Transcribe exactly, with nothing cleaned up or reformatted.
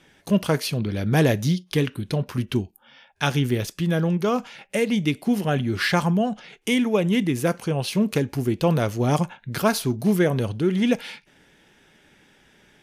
contraction de la maladie quelque temps plus tôt. Arrivée à Spinalonga, elle y découvre un lieu charmant, éloigné des appréhensions qu'elle pouvait en avoir grâce au gouverneur de l'île